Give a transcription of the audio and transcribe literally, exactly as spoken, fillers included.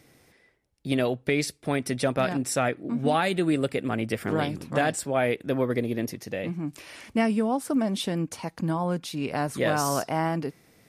you know, base point to jump out yeah. inside. Mm-hmm. Why do we look at money differently? Right, That's right. why the what we're going to get into today. Mm-hmm. Now, you also mentioned technology as yes. well, and